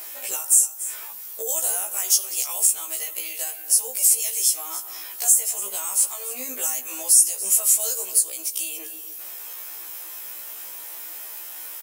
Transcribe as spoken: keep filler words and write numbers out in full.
Platz. Oder weil schon die Aufnahme der Bilder so gefährlich war, dass der Fotograf anonym bleiben musste, um Verfolgung zu entgehen.